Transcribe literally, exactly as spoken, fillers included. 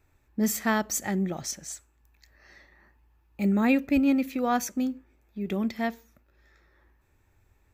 mishaps and losses. In my opinion, if you ask me, you don't have